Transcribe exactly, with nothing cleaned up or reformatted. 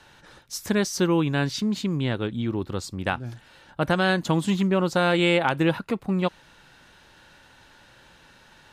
스트레스로 인한 심신미약을 이유로 들었습니다. 네. 다만 정순신 변호사의 아들 학교폭력